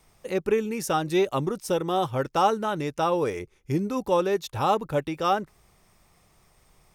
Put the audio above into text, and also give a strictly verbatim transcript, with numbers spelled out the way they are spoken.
એપ્રિલની સાંજે અમૃતસરમાં હડતાલના નેતાઓએ હિંદુ કોલેજ ઢાબ ખટીકાન